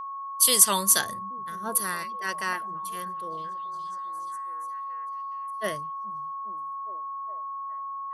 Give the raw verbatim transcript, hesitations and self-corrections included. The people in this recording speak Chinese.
去冲绳，然后才大概五千多。对，